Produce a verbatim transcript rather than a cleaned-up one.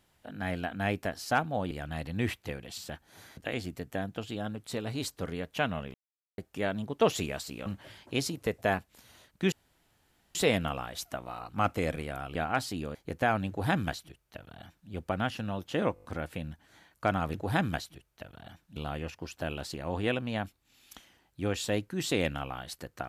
näillä, näitä samoja näiden yhteydessä esitetään tosiaan nyt siellä History Channelilla. Kaikkia niin kuin tosiasioon esitetään kyseenalaistavaa materiaalia, asioita, ja tämä on niin kuin hämmästyttävää. Jopa National Geographicin kanavi kuin hämmästyttävää. Meillä on joskus tällaisia ohjelmia, joissa ei kyseenalaisteta